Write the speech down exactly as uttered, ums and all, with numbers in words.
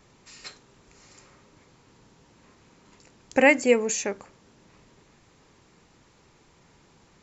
про девушек